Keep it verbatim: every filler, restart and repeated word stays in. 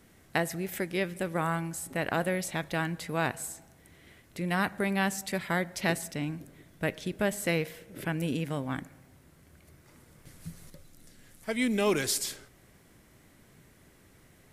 as we forgive the wrongs that others have done to us. Do not bring us to hard testing, but keep us safe from the evil one. Have you noticed